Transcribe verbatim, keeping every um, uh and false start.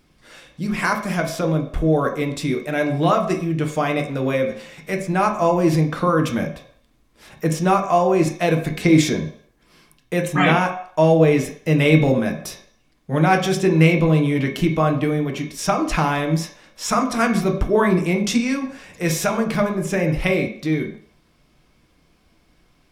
You have to have someone pour into you. And I love that you define it in the way of, it's not always encouragement. It's not always edification. It's right. not always enablement. We're not just enabling you to keep on doing what you, sometimes, sometimes the pouring into you is someone coming and saying, hey, dude,